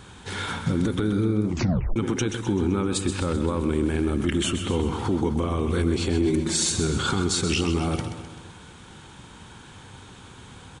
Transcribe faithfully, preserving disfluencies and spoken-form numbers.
Dakle, na početku navesti ta glavna imena, bili su to Hugo Ball, Amy Hennings, Hansa Jannar,